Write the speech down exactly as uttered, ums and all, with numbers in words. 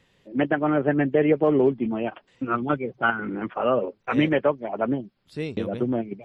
metan con el cementerio por lo último ya. Normal que están enfadados. A mí eh. me toca también. Sí, okay.